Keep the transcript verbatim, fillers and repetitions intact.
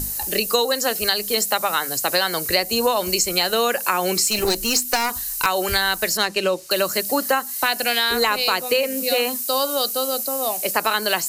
Rick Owens al final, ¿quién está pagando? Está pagando a un creativo, a un diseñador, a un siluetista, a una persona que lo, que lo ejecuta. Patronaje, la patente. Todo, todo, todo. Está pagando las